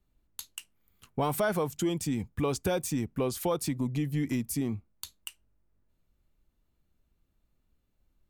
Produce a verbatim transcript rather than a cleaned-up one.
one five of twenty plus thirty plus forty go give you eighteen.